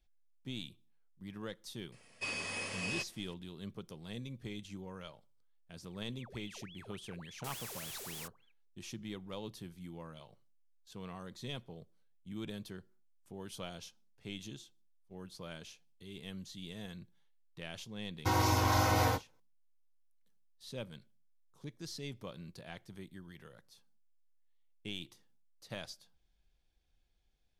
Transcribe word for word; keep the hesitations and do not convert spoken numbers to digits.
B. Redirect to. In this field, you'll input the landing page U R L. As the landing page should be hosted on your Shopify store, there should be a relative U R L. So in our example, you would enter forward slash pages forward slash AMZN dash landing. seven. Click the Save button to activate your redirect. eight. Test.